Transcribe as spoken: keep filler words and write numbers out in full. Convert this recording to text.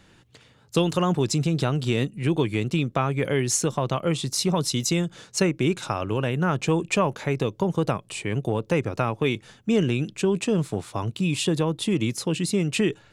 总统特朗普今天扬言，如果原定八月二十四号到二十七号期间在北卡罗来纳州召开的共和党全国代表大会面临州政府防疫社交距离措施限制，